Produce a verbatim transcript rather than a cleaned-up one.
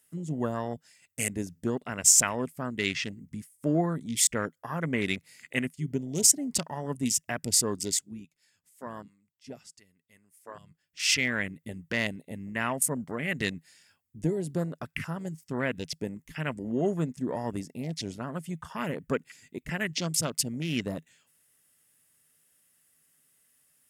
runs well and is built on a solid foundation before you start automating. And if you've been listening to all of these episodes this week from Justin and from Sharon and Ben and now from Brandon, there has been a common thread that's been kind of woven through all these answers. I don't know if you caught it, but it kind of jumps out to me that